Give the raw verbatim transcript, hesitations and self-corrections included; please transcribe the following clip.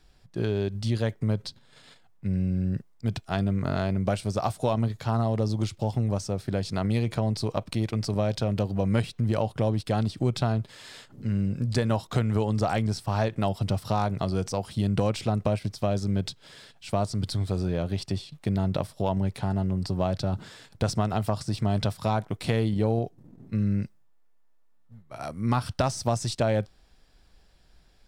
äh, direkt mit, mh, mit einem, einem beispielsweise Afroamerikaner oder so gesprochen, was da vielleicht in Amerika und so abgeht und so weiter. Und darüber möchten wir auch, glaube ich, gar nicht urteilen. Mh, dennoch können wir unser eigenes Verhalten auch hinterfragen. Also jetzt auch hier in Deutschland beispielsweise mit Schwarzen, beziehungsweise ja richtig genannt Afroamerikanern und so weiter, dass man einfach sich mal hinterfragt, okay, yo, mh, mach das, was ich da jetzt